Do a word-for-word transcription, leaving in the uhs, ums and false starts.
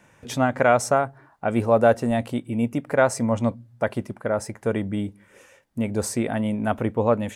Čná krása a vy hľadáte nejaký iný typ krásy, možno taký typ krásy, ktorý by niekto si ani na prvý pohľad nevšimol.